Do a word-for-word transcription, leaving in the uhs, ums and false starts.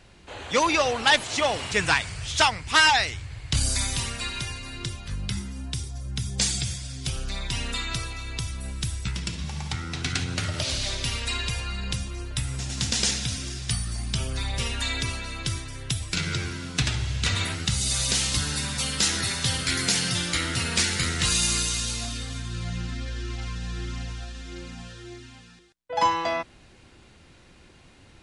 悠悠 Live Show 现在上拍。